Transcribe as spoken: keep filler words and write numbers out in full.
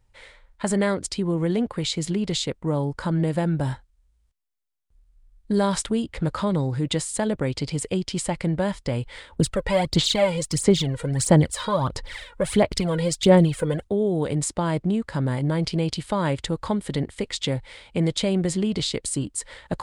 has announced he will relinquish his leadership role come November. Last week, McConnell, who just celebrated his eighty-second birthday, was prepared to share his decision from the Senate's heart, reflecting on his journey from an awe-inspired newcomer in nineteen eighty-five to a confident fixture in the chamber's leadership seats,